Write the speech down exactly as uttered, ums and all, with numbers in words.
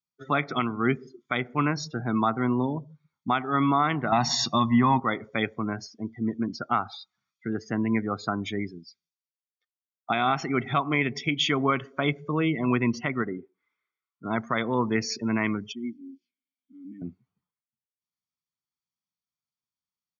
reflect on Ruth's faithfulness to her mother-in-law, might it remind us of your great faithfulness and commitment to us through the sending of your Son, Jesus. I ask that you would help me to teach your word faithfully and with integrity. And I pray all of this in the name of Jesus. Amen.